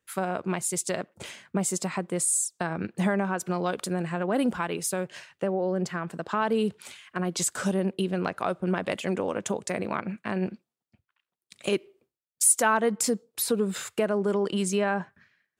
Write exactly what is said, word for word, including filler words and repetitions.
for my sister. My sister had this, um, her and her husband eloped and then had a wedding party. So they were all in town for the party, and I just couldn't even like open my bedroom door to talk to anyone. And it started to sort of get a little easier